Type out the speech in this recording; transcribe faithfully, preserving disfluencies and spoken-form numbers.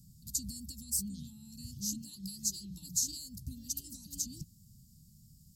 accidente vasculare și dacă acel pacient primește un vaccin,